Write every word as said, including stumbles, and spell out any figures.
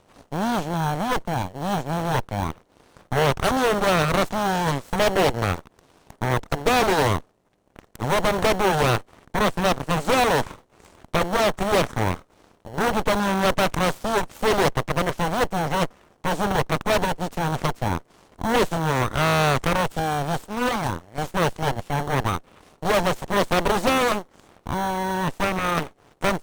Нижние века, Нижние века. Вот, они, да, росли свободно. Вот, далее, в этом году я просто-напросто взял их, поднял кверху. Будут они у меня так расти все лето, потому что лето уже по земле подкладывать ничего не хочу. Осенью, э, короче, весной, весной следующего года, я, значит, просто обрезаю, э, самое,